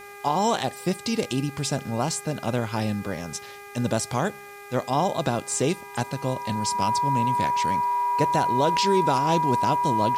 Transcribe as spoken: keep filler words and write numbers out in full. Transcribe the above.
All at fifty to eighty percent less than other high-end brands. And the best part? They're all about safe, ethical, and responsible manufacturing. Get that luxury vibe without the luxury